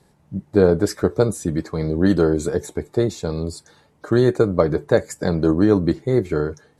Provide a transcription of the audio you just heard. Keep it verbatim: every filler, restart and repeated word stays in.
The discrepancy between readers' expectations created by the text and the real behavior